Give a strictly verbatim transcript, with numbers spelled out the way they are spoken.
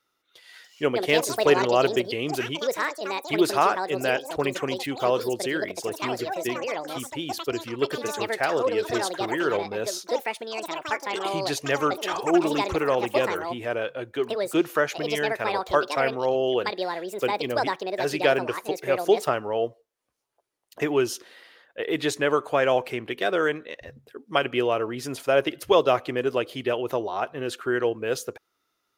You know, McCants has played in a lot of big games, and he he was hot in that he was hot in that twenty twenty-two College World Series. Like, he was a big key piece, but if you look at the totality of his career at Ole Miss, he just never totally put it all together. He had a, a good good freshman year and kind of a part-time role, and but you know, he, as he got into full, a full-time role, it was it just never quite all came together, and, and there might be a lot of reasons for that. I think it's well documented. Like, he dealt with a lot in his career at Ole Miss. The